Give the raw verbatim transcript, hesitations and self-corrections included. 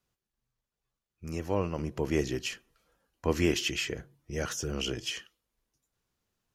Nie wolno mi powiedzieć: powieście się, ja chcę żyć.